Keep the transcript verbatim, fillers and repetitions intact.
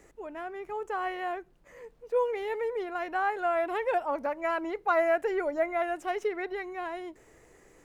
หัวหน้าไม่เข้าใจอะช่วงนี้ไม่มีรายได้เลยถ้าเกิดออกจากงานนี้ไปจะอยู่ยังไงจะใช้ชีวิตยังไง